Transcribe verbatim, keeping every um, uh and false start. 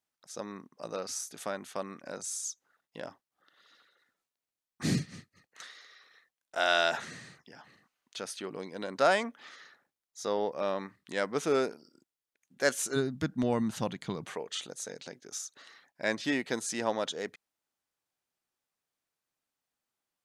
Some others define fun as, yeah. uh, yeah, just YOLOing in and dying. So, um, yeah, with a, that's a bit more methodical approach, let's say it like this. And here you can see how much A P